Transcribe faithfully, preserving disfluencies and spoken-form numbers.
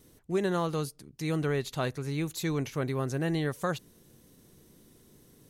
winning all those the underage titles, the youth two and twenty-ones, and then in your first